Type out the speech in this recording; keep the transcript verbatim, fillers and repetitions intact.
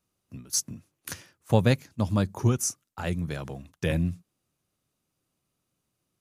müssten. Vorweg nochmal kurz Eigenwerbung, denn